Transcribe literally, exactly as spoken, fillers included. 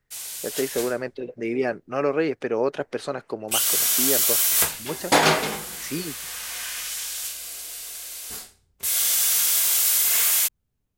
¿Cachai? Seguramente donde vivían, no los reyes, pero otras personas como más conocidas, entonces, muchas. Sí,